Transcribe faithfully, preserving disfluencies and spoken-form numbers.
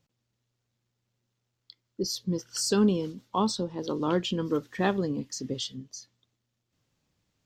The Smithsonian also has a large number of traveling exhibitions.